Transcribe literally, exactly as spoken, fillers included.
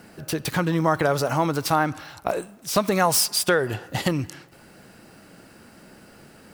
to, to come to Newmarket. I was at home at the time. Uh, something else stirred in